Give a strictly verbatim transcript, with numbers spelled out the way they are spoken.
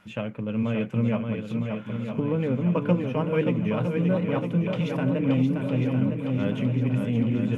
Şarkılarıma yatırım yapmak için kullanıyorum. Bakalım şu an öyle gidiyor. Aslında yaptığım iki işten de memnun sayıyorum. Çünkü birisi İngilizce